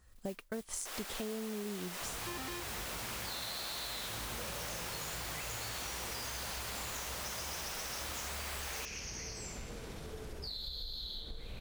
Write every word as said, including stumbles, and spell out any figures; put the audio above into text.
like Earth's decaying leaves.